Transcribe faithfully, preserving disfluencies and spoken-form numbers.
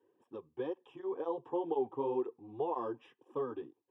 The BetQL promo code March thirty.